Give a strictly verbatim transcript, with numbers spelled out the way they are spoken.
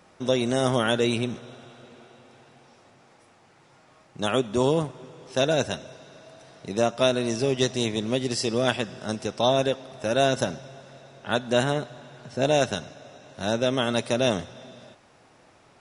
قضيناه عليهم نعده ثلاثا. إذا قال لزوجته في المجلس الواحد أنت طالق ثلاثا عدها ثلاثا، هذا معنى كلامه.